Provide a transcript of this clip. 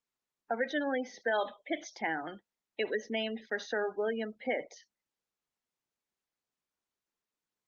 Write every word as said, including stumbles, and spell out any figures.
Originally spelled Pittstown, it was named for Sir William Pitt.